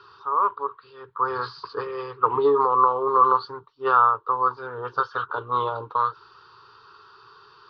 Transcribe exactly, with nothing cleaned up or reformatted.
No, porque pues eh, lo mismo, ¿no? Uno no sentía toda esa cercanía, entonces